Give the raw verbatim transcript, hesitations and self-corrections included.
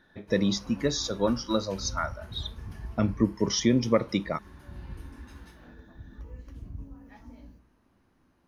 Característiques segons les alçades, en proporcions verticals.